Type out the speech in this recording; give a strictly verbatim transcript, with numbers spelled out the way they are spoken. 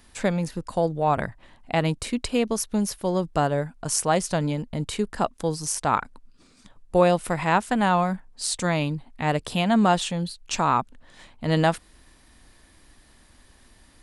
trimmings with cold water, adding two tablespoons full of butter, a sliced onion, and two cupfuls of stock. Boil for half an hour, strain, add a can of mushrooms, chopped, and enough